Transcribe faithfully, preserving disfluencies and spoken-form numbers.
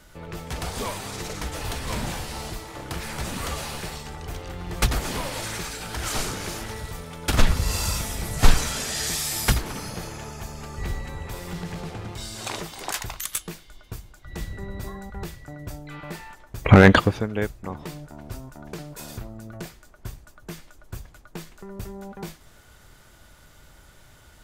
Ein Griffin lebt noch.